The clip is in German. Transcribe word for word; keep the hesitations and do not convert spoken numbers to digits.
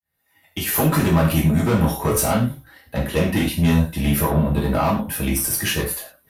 Ich funkelte mein Gegenüber noch kurz an, dann klemmte ich mir die Lieferung unter den Arm und verließ das Geschäft.